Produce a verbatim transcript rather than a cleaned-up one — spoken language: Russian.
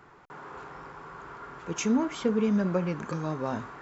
почему все время болит голова